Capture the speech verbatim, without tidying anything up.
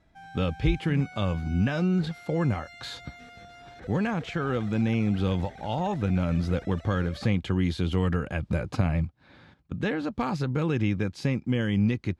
the patron of nuns for narcs. We're not sure of the names of all the nuns that were part of Saint Teresa's order at that time, but there's a possibility that Saint Mary Nicot-